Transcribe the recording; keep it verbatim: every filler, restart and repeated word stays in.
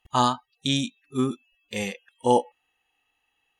あいうえお。